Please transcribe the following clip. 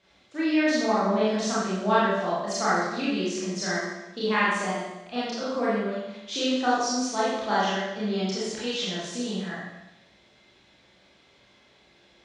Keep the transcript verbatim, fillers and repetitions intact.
Three years more will make her something wonderful, as far as beauty is concerned, he had said, and accordingly she had felt some slight pleasure in the anticipation of seeing her.